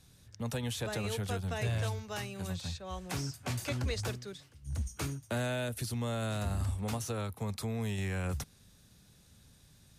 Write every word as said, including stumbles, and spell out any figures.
Não tenho os sete anos. Bem, eu papei é. tão bem hoje ao almoço. O que é que comeste, Arthur? Uh, fiz uma, uma massa com atum e... Uh,